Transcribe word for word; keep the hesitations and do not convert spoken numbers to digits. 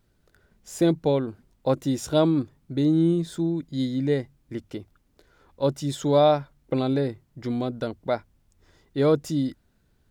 Saint Paul oti sram benyi su yiyile like, oti suwa kplanle jumat dankpa, et oti